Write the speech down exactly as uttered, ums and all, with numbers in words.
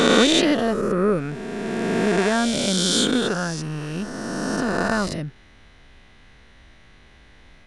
Down in about him.